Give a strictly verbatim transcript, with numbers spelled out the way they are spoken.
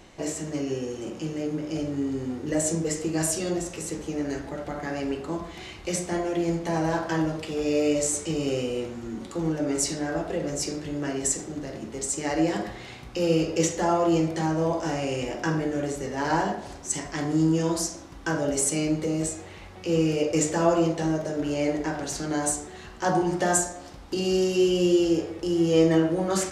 En, el, en, en las investigaciones que se tienen en el cuerpo académico están orientadas a lo que es, eh, como lo mencionaba, prevención primaria, secundaria y terciaria. Eh, está orientado a, eh, a menores de edad, o sea, a niños, adolescentes. Eh, está orientado también a personas adultas y, y en algunos